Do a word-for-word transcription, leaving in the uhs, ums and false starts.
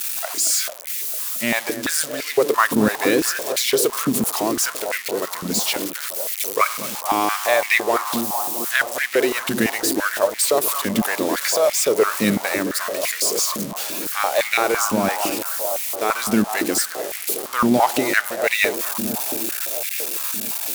And this is really what the microwave is. It's just a proof of concept of implementing this chip. Right. Uh, and they want everybody integrating smart home stuff to integrate Alexa so they're in the Amazon ecosystem. Uh, and that is like, that is their biggest goal. They're locking everybody in.